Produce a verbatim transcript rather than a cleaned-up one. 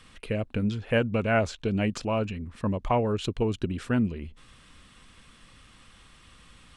captains had but asked a night's lodging from a power supposed to be friendly.